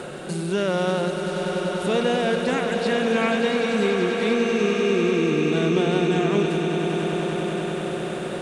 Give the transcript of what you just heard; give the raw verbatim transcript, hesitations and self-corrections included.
فلا تعجل عليهم